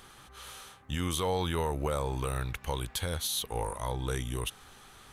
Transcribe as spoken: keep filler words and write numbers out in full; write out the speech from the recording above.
Use all your well-learned politesse, or I'll lay your